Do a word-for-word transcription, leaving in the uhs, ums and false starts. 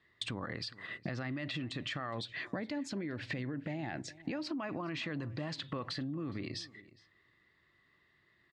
stories. As I mentioned to Charles, write down some of your favorite bands. You also might want to share the best books and movies.